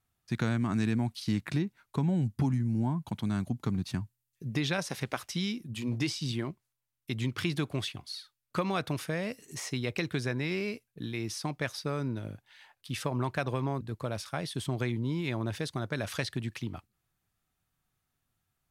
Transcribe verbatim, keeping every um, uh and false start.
c'est quand même un élément qui est clé. Comment on pollue moins quand on a un groupe comme le tien ? Déjà, ça fait partie d'une décision et d'une prise de conscience. Comment a-t-on fait ? C'est il y a quelques années, les cent personnes qui forment l'encadrement de Colas Rail se sont réunies et on a fait ce qu'on appelle la fresque du climat.